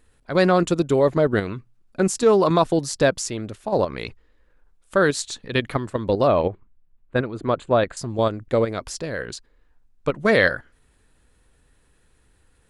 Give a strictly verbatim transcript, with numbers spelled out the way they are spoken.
I went on to the door of my room, and still a muffled step seemed to follow me. First, it had come from below, then it was much like someone going upstairs. But where?